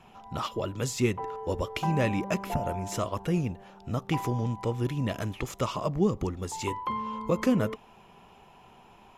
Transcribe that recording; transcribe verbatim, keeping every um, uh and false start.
نحو المسجد، وبقينا لأكثر من ساعتين نقف منتظرين أن تفتح أبواب المسجد. وكانت